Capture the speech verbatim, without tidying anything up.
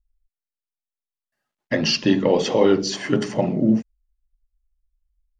Ein Steg aus Holz führt vom Ufer